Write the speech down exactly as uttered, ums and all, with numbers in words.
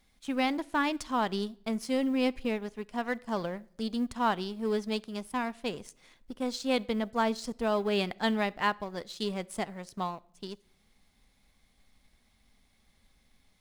She ran to find Toddy and soon reappeared with recovered color, leading Toddy, who was making a sour face because she had been obliged to throw away an unripe apple that she had set her small teeth.